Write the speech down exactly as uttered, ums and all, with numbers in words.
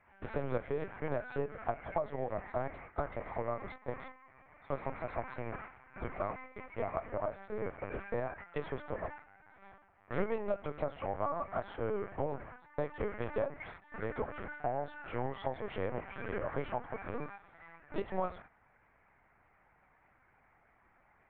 Things are here, une acide à trois euros vingt-cinq, un quatre-vingts de steak, soixante-cinq centimes de pain, et puis le reste de pommes de terre et sauce tomate. Je mets une note de quinze sur vingt à ce bon steak vegan, lait d'origine France, bio, sans O G M, et puis euh, riche en protéines. Dites-moi